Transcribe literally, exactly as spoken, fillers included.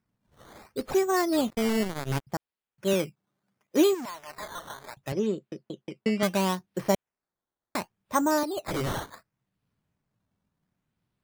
うちはね、そういうのが全く、ウインナーが高かったり、運動がうさい。たまにあるよ。